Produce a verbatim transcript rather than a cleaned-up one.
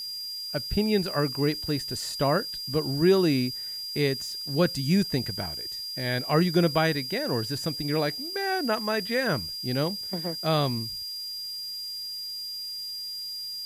opinions are a great place to start, but really it's what do you think about it? And are you going to buy it again? Or is this something you're like, man, not my jam, you know? Mm-hmm. Um,